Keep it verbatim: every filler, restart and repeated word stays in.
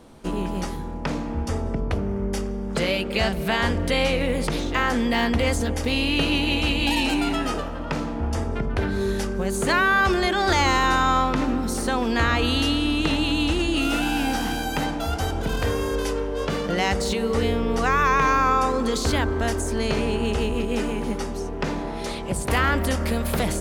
Take advantage and then disappear with some little lamb so naive. Let you in while the shepherd sleeps. It's time to confess.